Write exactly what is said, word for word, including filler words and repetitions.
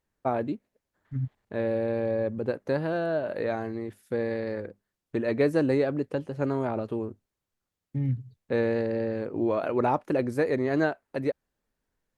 دي مم. آه بدأتها يعني في في الأجازة اللي هي قبل التالتة ثانوي على طول. مم. آه و- ولعبت الأجزاء، يعني أنا أدي